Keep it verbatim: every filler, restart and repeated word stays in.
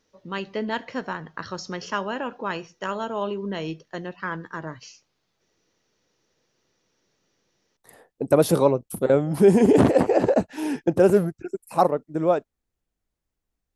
Mai dyna'r cyfan achos mae llawer o'r gwaith dal ar ôl i'w wneud yn y rhan arall. انت ماشي غلط فاهم. انت لازم تتحرك دلوقتي.